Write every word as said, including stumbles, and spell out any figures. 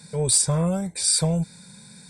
zéro cinq cent